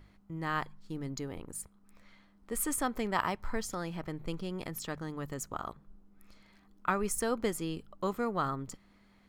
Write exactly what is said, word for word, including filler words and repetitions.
not human doings. This is something that I personally have been thinking and struggling with as well. Are we so busy, overwhelmed,